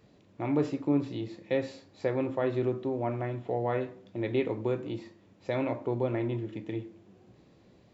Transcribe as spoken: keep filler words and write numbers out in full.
number sequence is S seven five zero two one nine four Y and date of birth is seven October nineteen fifty three